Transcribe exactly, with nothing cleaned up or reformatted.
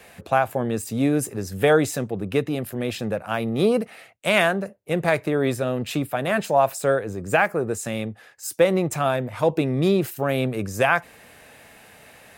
platform is to use. It is very simple to get the information that I need. And Impact Theory's own chief financial officer is exactly the same, spending time helping me frame exactly